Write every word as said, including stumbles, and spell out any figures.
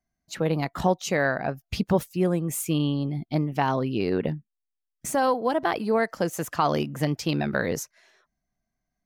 perpetuating a culture of people feeling seen and valued. So what about your closest colleagues and team members?